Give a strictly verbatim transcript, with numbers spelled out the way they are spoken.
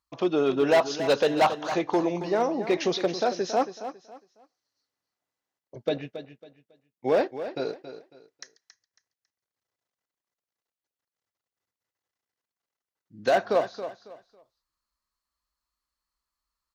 un peu de, de l'art, ce qu'ils appellent l'art précolombien ou quelque chose comme ça, c'est ça? Pas du, pas du, pas du, pas du. Ouais. Euh, euh, D'accord.